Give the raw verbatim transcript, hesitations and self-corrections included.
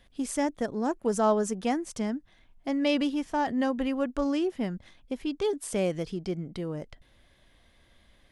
He said that luck was always against him, and maybe he thought nobody would believe him if he did say that he didn't do it.